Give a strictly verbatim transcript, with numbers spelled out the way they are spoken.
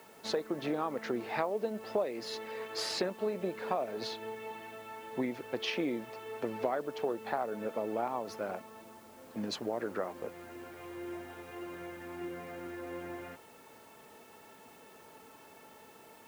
sacred geometry held in place simply because we've achieved the vibratory pattern that allows that in this water droplet.